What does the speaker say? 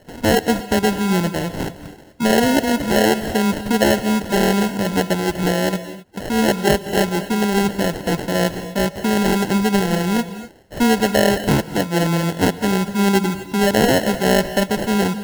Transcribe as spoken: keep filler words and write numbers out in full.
but as big as the universe. Knowing that we've heard since two thousand ten that had been ignored, she had worked as a human research research for C N N Engineering. She is a very active woman, acting in community theatre as a